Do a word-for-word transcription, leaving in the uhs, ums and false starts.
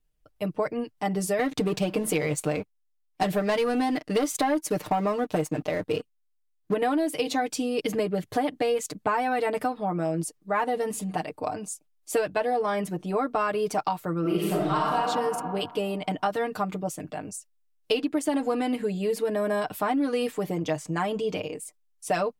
important and deserve to be taken seriously. And for many women, this starts with hormone replacement therapy. Winona's H R T is made with plant-based, bioidentical hormones rather than synthetic ones, so it better aligns with your body to offer relief from hot flashes, weight gain, and other uncomfortable symptoms. eighty percent of women who use Winona find relief within just ninety days. So,